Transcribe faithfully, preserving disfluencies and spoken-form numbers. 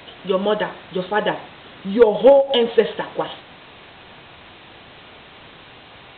your mother, your father, your whole ancestor.